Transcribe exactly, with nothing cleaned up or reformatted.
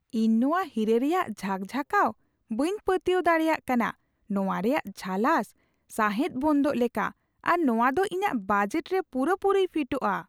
ᱤᱧ ᱱᱚᱶᱟ ᱦᱤᱨᱟᱹ ᱨᱮᱭᱟᱜ ᱡᱷᱟᱠᱼᱡᱷᱟᱠᱟᱣ ᱵᱟᱹᱧ ᱯᱟᱹᱛᱭᱟᱹᱣ ᱫᱟᱲᱮᱭᱟᱜ ᱠᱟᱱᱟ ! ᱱᱚᱶᱟ ᱨᱮᱭᱟᱜ ᱡᱷᱟᱞᱟᱥ ᱥᱟᱸᱦᱮᱫ ᱵᱚᱱᱫᱚᱜ ᱞᱮᱠᱟ, ᱟᱨ ᱱᱚᱶᱟ ᱫᱚ ᱤᱧᱟᱹᱜ ᱵᱟᱡᱮᱴ ᱨᱮ ᱯᱩᱨᱟᱹᱯᱩᱨᱤᱭ ᱯᱷᱤᱴᱚᱜᱼᱟ ᱾